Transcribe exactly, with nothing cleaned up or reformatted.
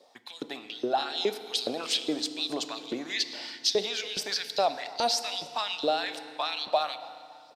Recording live, Κωνσταντίνος Ψυχίδης, Παύλος Παυλίδης. Συνεχίζουμε στις εφτά με Aston Pan Live, πάρα πάρα